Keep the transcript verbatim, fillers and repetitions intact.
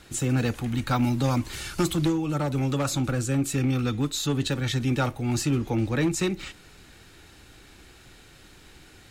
în Republica Moldova. În studioul Radio Moldova sunt prezenți Emil Lăguțu, vicepreședinte al Consiliului Concurenței,